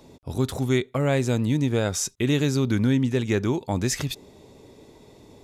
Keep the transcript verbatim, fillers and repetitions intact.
Retrouvez Horizon Universe et les réseaux de Noémie Delgado en description.